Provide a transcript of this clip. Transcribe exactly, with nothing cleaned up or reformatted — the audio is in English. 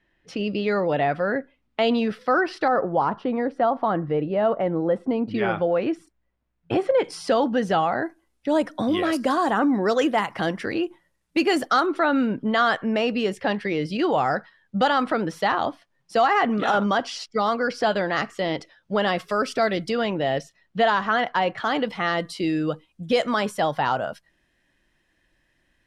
T V or whatever, and you first start watching yourself on video and listening to yeah. your voice, isn't it so bizarre? You're like, oh yes. my God, I'm really that country? Because I'm from not maybe as country as you are, but I'm from the South. So I had yeah. a much stronger Southern accent when I first started doing this that I, I kind of had to get myself out of.